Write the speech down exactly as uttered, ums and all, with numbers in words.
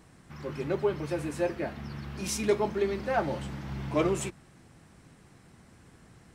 porque no pueden posarse cerca. Y si lo complementamos con un